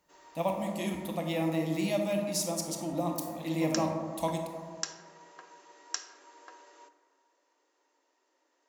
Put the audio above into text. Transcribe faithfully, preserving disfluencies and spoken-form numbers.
Det har varit mycket utåtagerande elever i svenska skolan. Eleverna har tagit